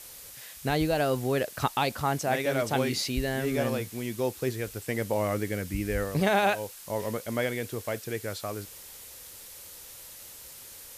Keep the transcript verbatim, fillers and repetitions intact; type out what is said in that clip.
Now you gotta avoid eye contact every time avoid, you see them. You gotta and... like when you go places, you have to think about are they gonna be there, or, or, or, or am I gonna get into a fight today because I saw this.